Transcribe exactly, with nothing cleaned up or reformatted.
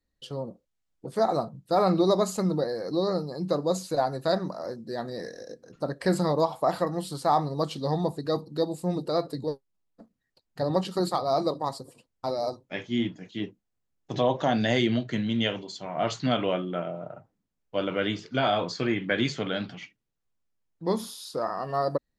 برشلونة. وفعلا فعلا لولا بس ان لولا ان انتر بس يعني فاهم يعني تركيزها راح في اخر نص ساعه من الماتش اللي هم في جاب جابوا فيهم الثلاث اجوان، كان الماتش خلص على الاقل اربعة صفر على الاقل. اكيد اكيد. تتوقع النهائي ممكن مين ياخده الصراحه، ارسنال ولا ولا باريس؟ لا سوري، باريس ولا انتر؟ بص انا